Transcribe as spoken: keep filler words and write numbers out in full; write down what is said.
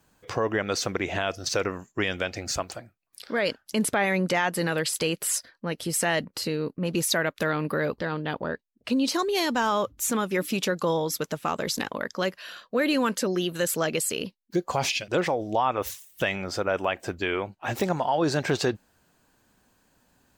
program that somebody has instead of reinventing something. Right. Inspiring dads in other states, like you said, to maybe start up their own group, their own network. Can you tell me about some of your future goals with the Fathers Network? Like, where do you want to leave this legacy? Good question. There's a lot of things that I'd like to do. I think I'm always interested